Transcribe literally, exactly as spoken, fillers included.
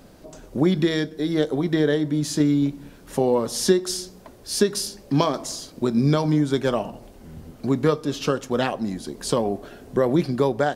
We did we did A B C for six six months with no music at all. We built this church without music. So, bro, we can go back.